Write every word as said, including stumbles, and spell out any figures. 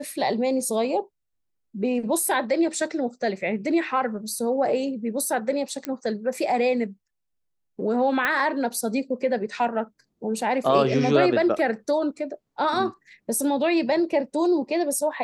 طفل ألماني صغير بيبص على الدنيا بشكل مختلف. يعني الدنيا حرب بس هو ايه، بيبص على الدنيا بشكل مختلف. بيبقى فيه أرانب وهو معاه أرنب صديقه كده بيتحرك ومش عارف اه ايه. جوجو الموضوع رابت يبان بقى. كرتون كده اه مم. اه بس الموضوع يبان كرتون وكده، بس هو